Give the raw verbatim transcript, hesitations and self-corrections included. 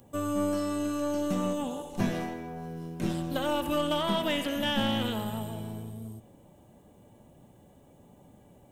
Love will always love.